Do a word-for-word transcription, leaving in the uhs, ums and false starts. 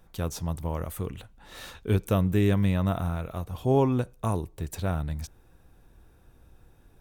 som att vara full. Utan det jag menar är att håll alltid träning